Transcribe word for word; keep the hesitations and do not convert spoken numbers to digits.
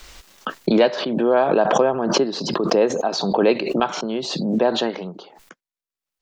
Il attribua la première moitié de cette hypothèse à son collègue Martinus Beijerinck.